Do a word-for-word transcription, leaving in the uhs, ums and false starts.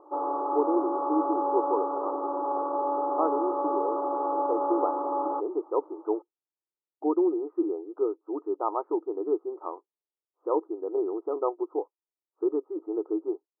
吴东岭究竟做错了什么？二零一七年，在春晚《以前的小品》中，郭冬临饰演一个阻止大妈受骗的热心肠。小品的内容相当不错，随着剧情的推进，